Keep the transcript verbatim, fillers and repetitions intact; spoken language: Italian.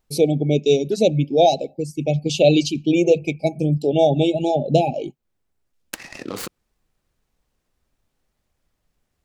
sono come te, tu sei abituato a questi palcoscenici leader che cantano il tuo nome, io no, dai. Eh, lo so.